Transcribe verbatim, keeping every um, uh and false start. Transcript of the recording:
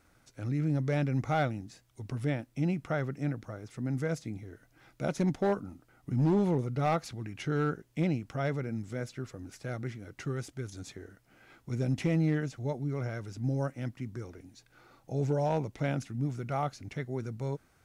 and leaving abandoned pilings will prevent any private enterprise from investing here. That's important. Removal of the docks will deter any private investor from establishing a tourist business here. Within ten years, what we will have is more empty buildings. Overall, the plans to remove the docks and take away the boat